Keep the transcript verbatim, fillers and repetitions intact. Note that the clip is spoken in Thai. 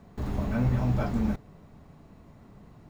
ขอนั่งในห้องแป๊บนึงนะ